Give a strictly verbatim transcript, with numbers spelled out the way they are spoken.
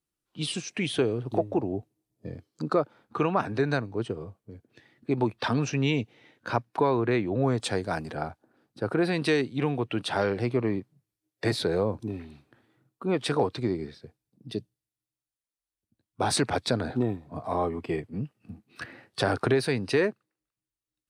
있을 수도 있어요. 거꾸로. 네. 네. 그러니까 그러면 안 된다는 거죠. 네. 이게 뭐 단순히 갑과 을의 용어의 차이가 아니라 자 그래서 이제 이런 것도 잘 해결이 됐어요. 네. 그러니까 제가 어떻게 되게 됐어요? 이제 맛을 봤잖아요. 네. 아, 요게 음? 자 그래서 이제